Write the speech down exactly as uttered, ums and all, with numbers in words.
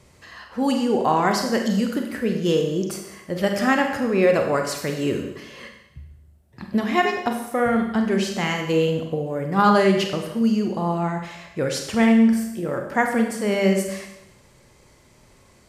who you are so that you could create the kind of career that works for you. Now, having a firm understanding or knowledge of who you are, your strengths, your preferences,